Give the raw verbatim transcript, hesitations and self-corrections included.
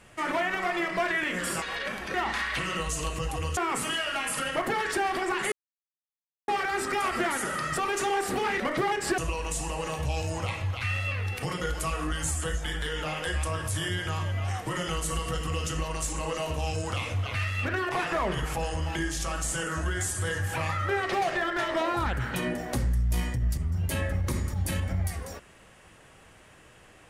Whenever your body links. Yeah. My branch up as a water scorpion. So we come and spite. My branch up. Put the time respect the elder entertainer. When the dance on the pet to the gym, on the soda with a powder. Me not back down. The foundation said respect for. Me not go there, me not go hard.